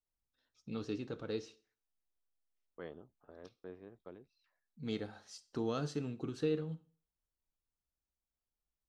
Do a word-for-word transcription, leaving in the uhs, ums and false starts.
No sé si te parece. Bueno, a ver, puede ser, ¿cuál es? Mira, si tú vas en un crucero